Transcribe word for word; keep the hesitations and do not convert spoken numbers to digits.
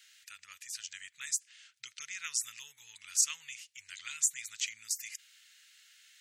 dva tisoč devetnajst doktoriral z nalogo o glasovnih in naglasnih značilnostih